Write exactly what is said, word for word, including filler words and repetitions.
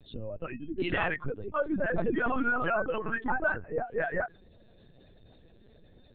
So I thought you did a good Inadequately. job. Inadequately. Yeah, yeah, yeah.